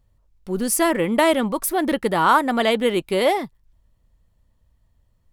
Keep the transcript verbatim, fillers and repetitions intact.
புதுசா ரெண்டாயிரம் புக்ஸ் வந்திருக்குதா நம்ம லைப்ரரிக்கு!